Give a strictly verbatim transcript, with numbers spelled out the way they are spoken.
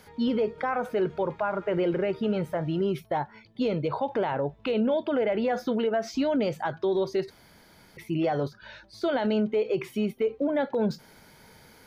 y de cárcel por parte del régimen sandinista, quien dejó claro que no toleraría sublevaciones a todos estos exiliados. Solamente existe una constitución